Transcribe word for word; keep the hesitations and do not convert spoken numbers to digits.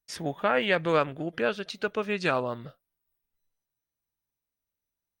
Słuchaj, ja byłam głupia, że ci to powiedziałam.